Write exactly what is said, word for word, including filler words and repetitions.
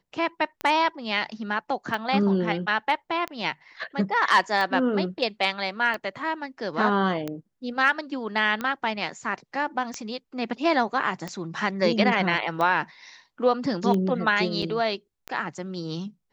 แค่แป๊บ ๆ อย่างเงี้ย หิมะตกครั้งแรอืกของไทยม มาแป๊บ ๆ เนี่ย มันก็อาจจะแบอืบไม่เปม ลี่ยนแปลงอะไรมาก แต่ถ้ามันเกิดใชว่า่ หิมะมันอยู่นานมากไปเนี่ย สัตว์ก็บางชนิดในประเทศเราก็อาจจะสูญพันธุ์เลจริงค่ยก็ได้นะ ะ แอมว่า รวมถึงพจริงค่วกต้นไะ ม้ จรอยิ่างงี้ง ด้วย ก็อาจจะมี